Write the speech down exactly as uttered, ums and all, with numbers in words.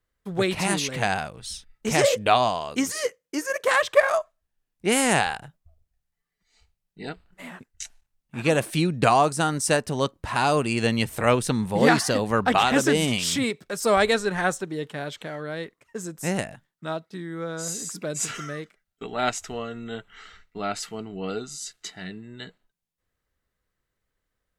Way They're cash too late. cows. Is cash it? dogs. Is it? Is it a cash cow? Yeah. Yep. Man. You get a few dogs on set to look pouty, then you throw some voiceover, yeah, bada bing. It's cheap, so I guess it has to be a cash cow, right? Because it's yeah. not too uh, expensive to make. The last one, the last one was ten